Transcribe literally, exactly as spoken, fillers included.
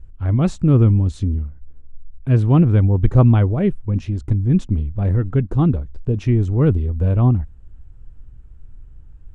I must know them, Monseigneur, as one of them will become my wife when she has convinced me by her good conduct that she is worthy of that honor.